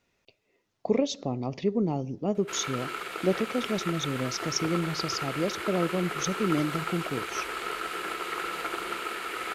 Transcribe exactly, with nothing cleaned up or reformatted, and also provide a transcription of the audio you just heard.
Correspon al Tribunal l'adopció de totes les mesures que siguin necessàries per al bon procediment del concurs.